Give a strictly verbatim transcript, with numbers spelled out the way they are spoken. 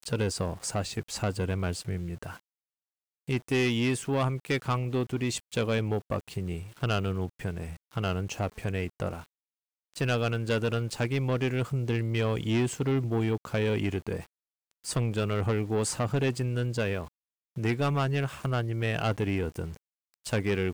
절에서 사십사 절의 말씀입니다. 이때 예수와 함께 강도 둘이 십자가에 못 박히니 하나는 우편에 하나는 좌편에 있더라. 지나가는 자들은 자기 머리를 흔들며 예수를 모욕하여 이르되 성전을 헐고 사흘에 짓는 자여, 네가 만일 하나님의 아들이여든 자기를